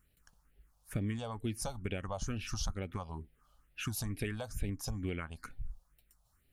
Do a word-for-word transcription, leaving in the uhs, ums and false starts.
Familia bakoitzak bere arbasoen su sakratua du, su zaintzaileak zaintzen duelarik.